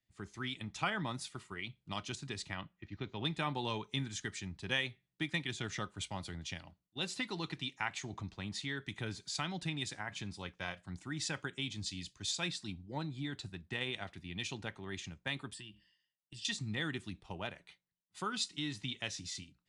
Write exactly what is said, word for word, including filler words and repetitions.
for three entire months for free, not just a discount, if you click the link down below in the description today. Big thank you to Surfshark for sponsoring the channel. Let's take a look at the actual complaints here, because simultaneous actions like that from three separate agencies precisely one year to the day after the initial declaration of bankruptcy is just narratively poetic. First is the S E C.